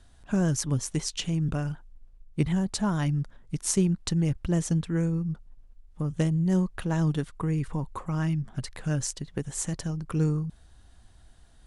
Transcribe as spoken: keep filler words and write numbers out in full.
Hers was this chamber. In her time it seemed to me a pleasant room, for then no cloud of grief or crime had cursed it with a settled gloom.